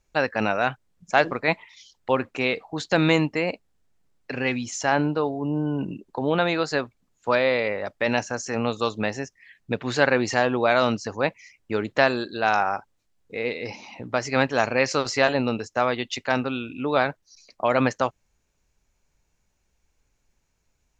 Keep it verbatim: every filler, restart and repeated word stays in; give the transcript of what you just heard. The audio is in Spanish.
la de Canadá. ¿Sabes por qué? Porque justamente revisando un, como un amigo se fue apenas hace unos dos meses, me puse a revisar el lugar a donde se fue y ahorita la, eh, básicamente la red social en donde estaba yo checando el lugar, ahora me está